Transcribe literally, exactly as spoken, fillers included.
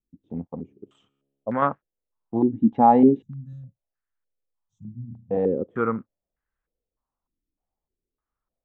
için konuşuyoruz. Ama bu hikayeyi şimdi e, atıyorum